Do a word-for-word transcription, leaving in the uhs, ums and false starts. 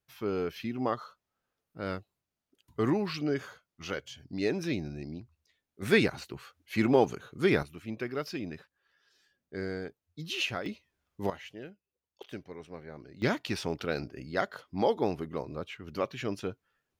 w firmach różnych rzeczy, między innymi wyjazdów firmowych, wyjazdów integracyjnych. I dzisiaj właśnie o tym porozmawiamy. Jakie są trendy? Jak mogą wyglądać w dwa tysiące